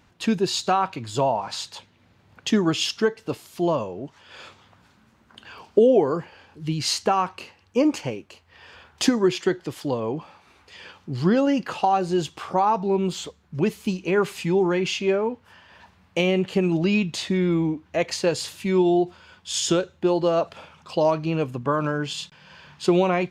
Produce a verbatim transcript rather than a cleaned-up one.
to the stock exhaust to restrict the flow, or the stock intake to restrict the flow, really causes problems with the air-fuel ratio and can lead to excess fuel, soot buildup, clogging of the burners. So when I